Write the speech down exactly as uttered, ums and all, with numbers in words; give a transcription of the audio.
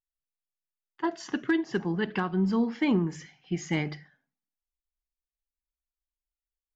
"That's the principle that governs all things," he said.